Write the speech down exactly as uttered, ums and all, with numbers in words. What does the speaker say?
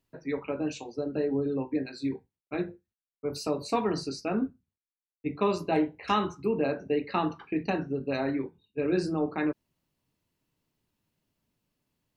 your credentials, then they will log in as you, right? With self-sovereign system, because they can't do that, they can't pretend that they are you. There is no kind of